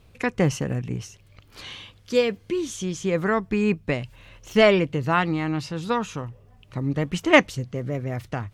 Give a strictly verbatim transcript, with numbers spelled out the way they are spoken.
δεκατέσσερα δις. Και επίσης η Ευρώπη είπε, θέλετε δάνεια να σας δώσω, θα μου τα επιστρέψετε βέβαια αυτά.